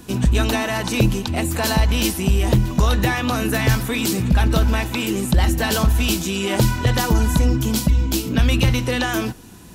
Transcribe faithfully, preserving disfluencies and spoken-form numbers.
Young got a jiggy, escalade easy, yeah. Gold diamonds, I am freezing. Can't touch my feelings, lifestyle on Fiji, yeah. Let that one sink in. Now me get it till I'm